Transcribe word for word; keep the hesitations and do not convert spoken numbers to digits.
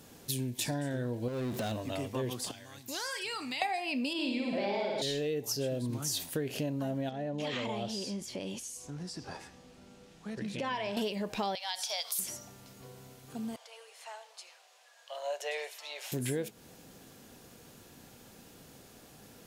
Turner, Willie, I don't know. There's, will you marry me, you bitch? It's um, it's freaking. I mean, I am like a loss. I hate his face. Elizabeth, where did you? God, I hate her polygon tits. From that day we found you. On that day we, we drift.